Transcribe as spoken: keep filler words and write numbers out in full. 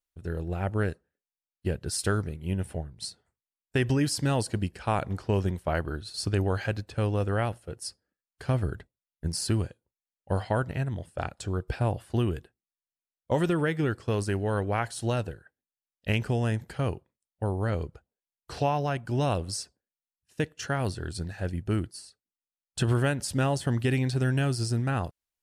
of their elaborate yet disturbing uniforms. They believed smells could be caught in clothing fibers, so they wore head-to-toe leather outfits covered in suet or hard animal fat to repel fluid. Over their regular clothes, they wore a waxed leather, ankle-length coat or robe, claw-like gloves, thick trousers, and heavy boots to prevent smells from getting into their noses and mouths.